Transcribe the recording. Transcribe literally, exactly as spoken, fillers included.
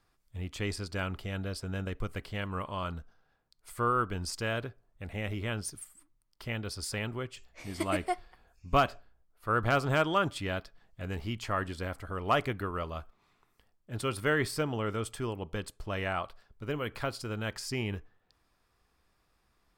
and he chases down Candace, and then they put the camera on Ferb instead, and he hands Candace a sandwich. He's like, but Ferb hasn't had lunch yet, and then he charges after her like a gorilla. And so it's very similar. Those two little bits play out. But then when it cuts to the next scene,